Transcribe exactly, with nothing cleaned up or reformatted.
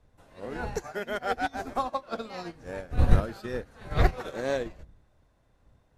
Oh, yeah. Yeah, no shit. Hey.